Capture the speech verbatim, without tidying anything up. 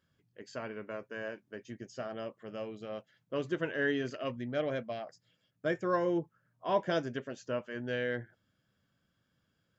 excited about that, that you can sign up for those uh, those different areas of the Metalhead box. They throw all kinds of different stuff in there.